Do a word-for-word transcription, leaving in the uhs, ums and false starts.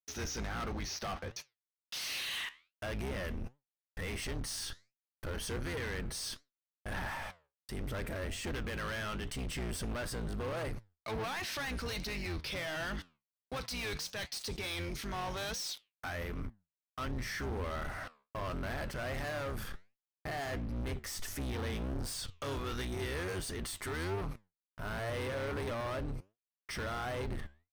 this and how do we stop it? Again, patience, perseverance. Seems like I should have been around to teach you some lessons, boy. Why, frankly, do you care? What do you expect to gain from all this? I'm unsure on that. I have had mixed feelings over the years, it's true. I, early on, tried